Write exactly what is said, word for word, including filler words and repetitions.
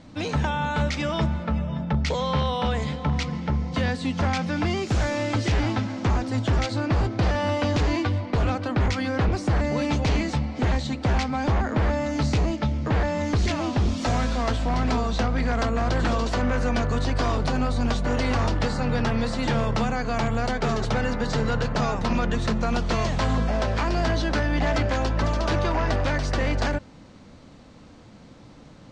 Me have you, boy. Yes, you driving me crazy. I take drugs on the daily. Pull out the rubber, you're the Mercedes. Yeah, she got my heart racing, racing. Foreign cars, foreign hoes, yeah, we got a lot of those. Ten beds on my Gucci coat, ten hoes in the studio. Guess I'm gonna miss you, though, but I gotta let her go. Spend this bitch a little cold, put my dick shit on the throat. I know that's your baby daddy, bro. Took your wife backstage at a